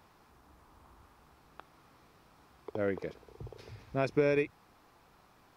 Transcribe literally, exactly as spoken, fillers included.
Very good. Nice birdie.